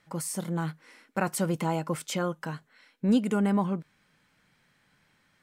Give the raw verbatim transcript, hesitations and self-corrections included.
jako srna, pracovitá jako včelka. Nikdo nemohl